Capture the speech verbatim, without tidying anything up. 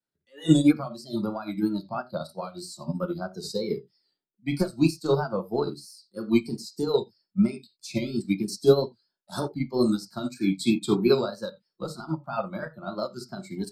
And then you're probably saying, but why are you doing this podcast? Why does somebody have to say it? Because we still have a voice. We can still make change. We can still help people in this country to, to realize that, listen, I'm a proud American. I love this country. It's